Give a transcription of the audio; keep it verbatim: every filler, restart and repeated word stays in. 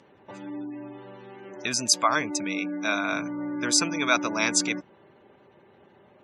it was inspiring to me. Uh, there was something about the landscape